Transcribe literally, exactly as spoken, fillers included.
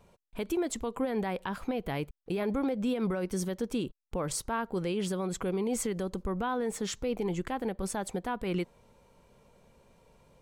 Hetimet që po kryen ndaj Ahmetajt janë bërë me dije mbrojtësve të tij, por Spaku dhe ish zëvendës kryeministri do të përballen së shpejti në gjykatën e posaçme të apelit